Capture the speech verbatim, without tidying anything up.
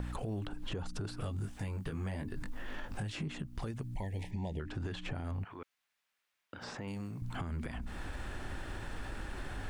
cold justice of the thing demanded that she should play the part of mother to this child who had the same convent.